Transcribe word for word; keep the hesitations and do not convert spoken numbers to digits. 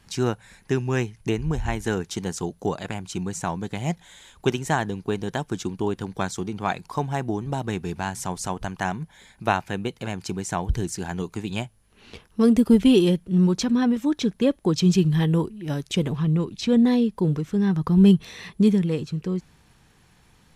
trưa từ mười đến mười hai giờ trên tần số của ép em chín mươi sáu mê ga héc. Quý thính giả đừng quên tương tác với chúng tôi thông qua số điện thoại không hai bốn ba bảy bảy ba sáu sáu tám tám và fanpage ép em chín mươi sáu Thời sự Hà Nội quý vị nhé. Vâng thưa quý vị, một trăm hai mươi phút trực tiếp của chương trình Hà Nội uh, chuyển động Hà Nội trưa nay cùng với Phương An và Quang Minh. Như thường lệ chúng tôi